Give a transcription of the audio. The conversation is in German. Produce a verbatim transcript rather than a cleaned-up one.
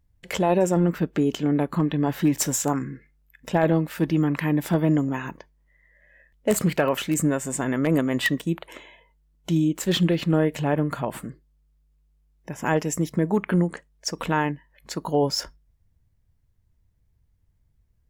Kleidersammlung für Bethel und da kommt immer viel zusammen. Kleidung, für die man keine Verwendung mehr hat. Lässt mich darauf schließen, dass es eine Menge Menschen gibt, die zwischendurch neue Kleidung kaufen. Das Alte ist nicht mehr gut genug, zu klein, zu groß.